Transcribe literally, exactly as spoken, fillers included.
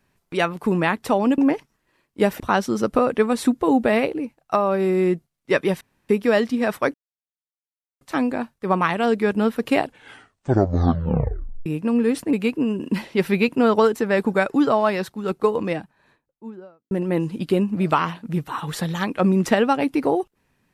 Jeg kunne mærke tårerne med. Jeg pressede sig på. Det var super ubehageligt. Og øh, jeg, jeg fik jo alle de her frygttanker. Det var mig, der havde gjort noget forkert. Jeg fik ikke nogen løsning. Jeg fik ikke, en, jeg fik ikke noget råd til, hvad jeg kunne gøre, udover at jeg skulle ud og gå mere. Ud og, men, men igen, vi var, vi var jo så langt, og mine tal var rigtig gode.